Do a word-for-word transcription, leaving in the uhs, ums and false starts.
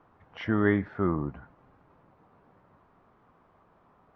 Chewy food.